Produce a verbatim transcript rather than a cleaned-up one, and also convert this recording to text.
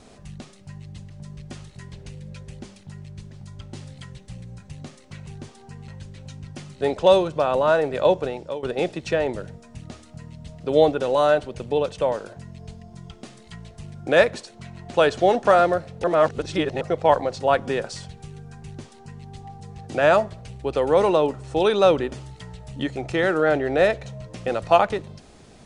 Then close by aligning the opening over the empty chamber, the one that aligns with the bullet starter. Next, place one primer in the compartments like this. Now, with a Rotoload fully loaded, you can carry it around your neck, in a pocket,